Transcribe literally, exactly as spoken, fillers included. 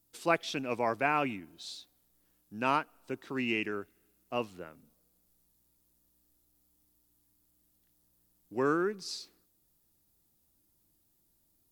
reflection of our values, not the creator of them. Words